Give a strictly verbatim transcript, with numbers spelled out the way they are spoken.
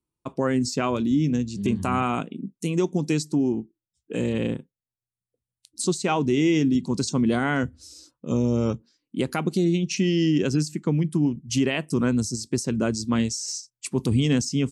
aporte inicial ali, né? De tentar uhum. entender o contexto é, social dele, contexto familiar. Uh, e acaba que a gente, às vezes, fica muito direto, né? Nessas especialidades mais... Tipo, otorrino, assim, eu